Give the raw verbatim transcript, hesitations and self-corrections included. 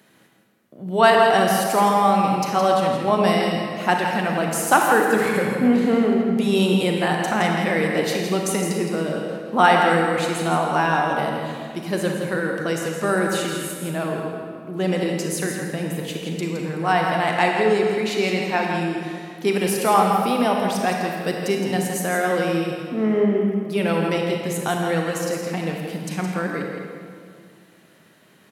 what a strong, intelligent woman had to kind of like suffer through mm-hmm. being in that time period, that she looks into the library where she's not allowed, and because of her place of birth, she's, you know, limited to certain things that she can do with her life. And I, I really appreciated how you gave it a strong female perspective, but didn't necessarily, mm. you know, make it this unrealistic kind of contemporary